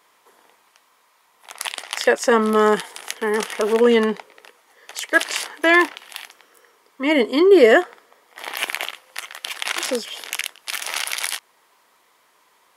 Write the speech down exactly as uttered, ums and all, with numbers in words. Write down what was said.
It's got some uh, I don't know, Herolian script there. Made in India. This is